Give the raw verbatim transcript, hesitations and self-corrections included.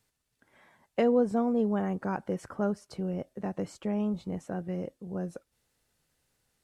It was only when I got this close to it that the strangeness of it was